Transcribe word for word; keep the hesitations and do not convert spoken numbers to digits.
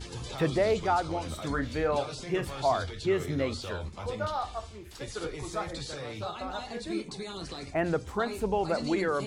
Today, God wants to reveal His heart, His nature. And the principle that we are